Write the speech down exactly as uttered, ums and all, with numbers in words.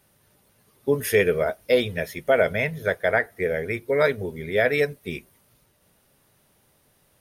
Conserva eines i paraments de caràcter agrícola i mobiliari antic.